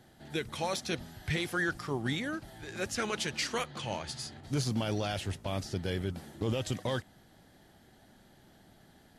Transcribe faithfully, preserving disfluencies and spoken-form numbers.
The cost to pay for your career? That's how much a truck costs. This is my last response to David. Well, that's an arc.